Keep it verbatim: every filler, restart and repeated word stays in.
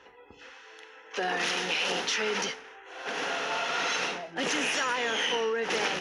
Burning hatred. A desire for revenge.